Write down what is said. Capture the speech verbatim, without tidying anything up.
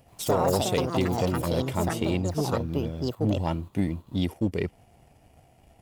stor årsag, det er jo den øh, karantæne, som øh, Wuhan-byen i Hubei